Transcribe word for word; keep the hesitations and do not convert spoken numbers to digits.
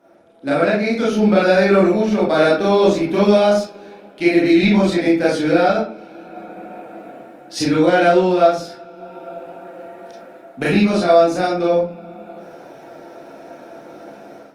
La verdad que esto es un verdadero orgullo para todos y todas quienes vivimos en esta ciudad. Sin lugar a dudas, venimos avanzando